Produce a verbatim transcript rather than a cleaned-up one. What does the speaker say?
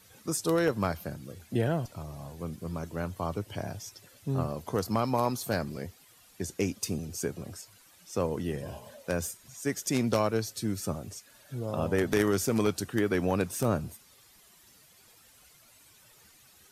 the story of my family. Yeah. Uh, when, when my grandfather passed, mm. uh, of course, my mom's family is eighteen siblings. So, yeah, that's sixteen daughters, two sons. Wow. Uh, they, they were similar to Kriya. They wanted sons.